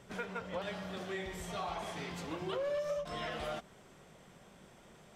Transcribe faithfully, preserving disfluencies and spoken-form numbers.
Like the wing sausage.